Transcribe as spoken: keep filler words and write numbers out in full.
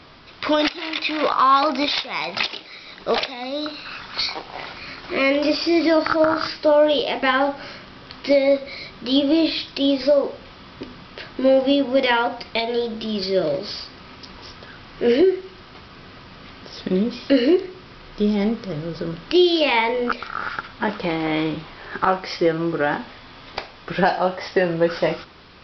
pointing to all the sheds, okay? And this is a whole story about the Devious Diesel movie without any diesels. Mhm. It's finished? Mhm. The end o zaman. The end. Okay. Alkışlayalım Burak. Burak alkışlayalım Başak.